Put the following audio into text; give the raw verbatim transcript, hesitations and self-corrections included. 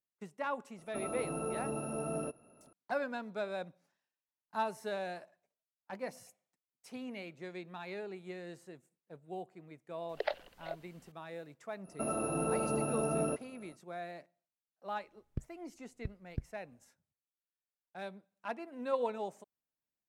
Because doubt is very real, yeah? I remember um, as, uh, I guess, teenager in my early years of, of walking with God and into my early twenties, I used to go through periods where, like, things just didn't make sense. Um, I didn't know an awful